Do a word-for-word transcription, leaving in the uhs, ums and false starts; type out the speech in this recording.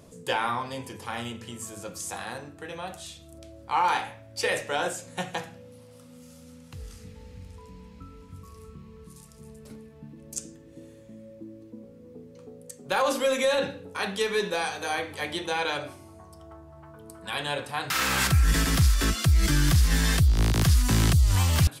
down into tiny pieces of sand, pretty much. Alright, cheers bros! That was really good! I'd give it that, I, I give that a nine out of ten.